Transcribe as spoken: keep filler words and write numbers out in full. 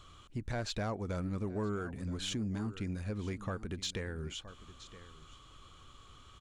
He passed out without another word and was soon mounting the heavily carpeted stairs.